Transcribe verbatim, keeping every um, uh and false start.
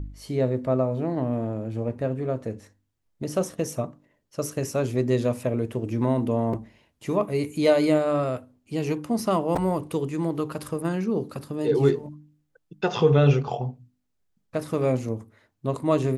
S'il n'y avait pas l'argent, euh, j'aurais perdu la tête. Mais ça serait ça. Ça serait ça. Je vais déjà faire le tour du monde en... Tu vois, il y a, il y a, il y a, je pense, un roman Tour du monde en quatre-vingts jours, Et quatre-vingt-dix oui, jours, quatre-vingts, je crois. quatre-vingts jours. Donc moi, je